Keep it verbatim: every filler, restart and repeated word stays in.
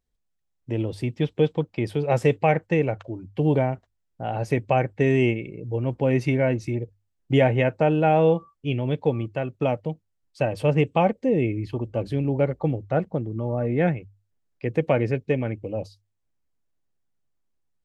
de los sitios, pues porque eso es- hace parte de la cultura, hace parte de, vos no puedes ir a decir, viajé a tal lado y no me comí tal plato, o sea, eso hace parte de disfrutarse un lugar como tal cuando uno va de viaje. ¿Qué te parece el tema, Nicolás?